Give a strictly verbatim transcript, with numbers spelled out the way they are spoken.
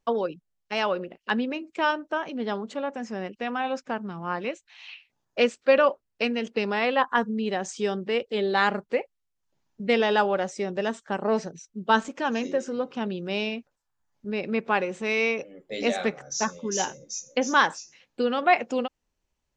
voy, allá voy, mira, a mí me encanta y me llama mucho la atención el tema de los carnavales, es pero en el tema de la admiración del arte de la elaboración de las carrozas. Básicamente eso es Sí, lo que a mí me, me, me parece te llama, sí, espectacular. sí, sí, Es sí, más, sí. tú no me, tú no